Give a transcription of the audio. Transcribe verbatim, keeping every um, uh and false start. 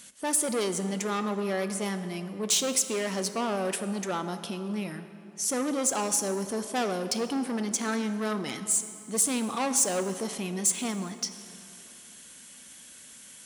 Thus it is in the drama we are examining, which Shakespeare has borrowed from the drama King Lear. So it is also with Othello, taken from an Italian romance, the same also with the famous Hamlet.